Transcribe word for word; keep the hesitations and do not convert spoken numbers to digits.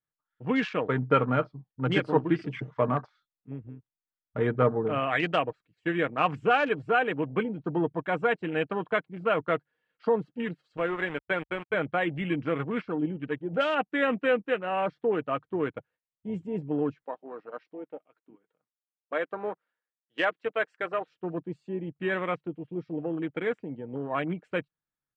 Вышел. По интернету. На пятьсот тысяч фанатов. Угу. Аедабовский. А, Аедабовский, все верно. А в зале, в зале, вот, блин, это было показательно. Это вот как, не знаю, как Шон Спирс в свое время, Тен, Тен, Тен, Тай Диллинджер вышел, и люди такие, да, Тен, Тен, Тен, а что это, а кто это? И здесь было очень похоже, а что это, а кто это? Поэтому я бы тебе так сказал, что вот из серии первый раз ты это услышал в All Elite Wrestling, ну, они, кстати,